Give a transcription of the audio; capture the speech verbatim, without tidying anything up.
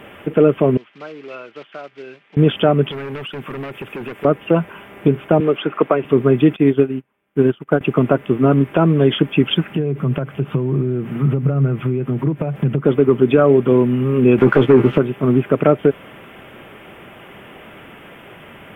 telefonów, maile, zasady. Umieszczamy czy najnowsze informacje w tej zakładce, więc tam wszystko Państwo znajdziecie. Jeżeli szukacie kontaktu z nami, tam najszybciej wszystkie kontakty są zebrane w jedną grupę, do każdego wydziału, do, do każdego w zasadzie stanowiska pracy.